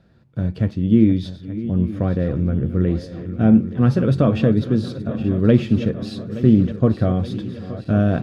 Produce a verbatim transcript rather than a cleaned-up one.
uh, care to use on Friday on the moment of release. Um, and I said at the start of the show, this was a relationships themed podcast. Uh,